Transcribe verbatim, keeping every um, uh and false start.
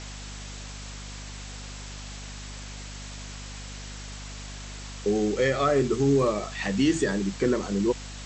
و إيه آي اللي هو حديث يعني بيتكلم عن الوقت